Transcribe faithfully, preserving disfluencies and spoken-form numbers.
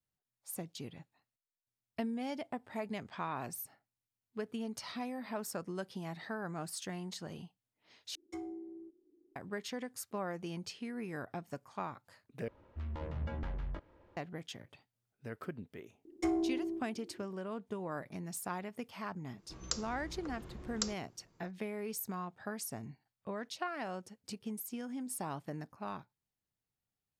said Judith. Amid a pregnant pause, with the entire household looking at her most strangely, she Richard explored the interior of the clock. There, said Richard. There couldn't be. Judith pointed to a little door in the side of the cabinet, large enough to permit a very small person or child to conceal himself in the clock.